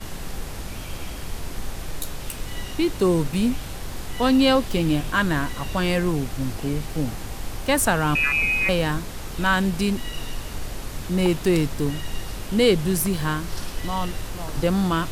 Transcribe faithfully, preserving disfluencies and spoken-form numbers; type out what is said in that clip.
Peter Obi, onye okenye a na-akwanyere ùgwù nke ukwuu, kesara amamihe ya na ndị na-eto eto, na-eduzi ha n'ọdịmma